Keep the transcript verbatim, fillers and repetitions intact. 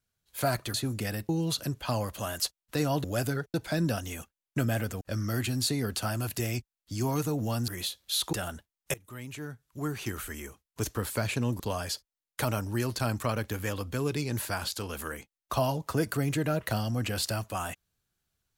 Factories who get it, schools and power plants, they all weather depend on you. No matter the emergency or time of day, you're the ones school done. At Grainger, we're here for you with professional supplies. Count on real-time product availability and fast delivery. Call, click Grainger dot com or just stop by.